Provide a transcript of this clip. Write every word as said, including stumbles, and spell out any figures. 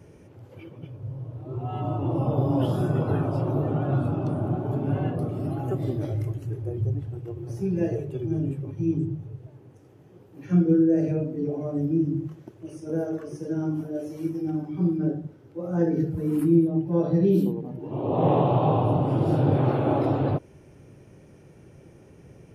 بسم الله الرحمن الرحيم. الحمد لله رب العالمين، والصلاة والسلام على سيدنا محمد وآله الطيبين الطاهرين.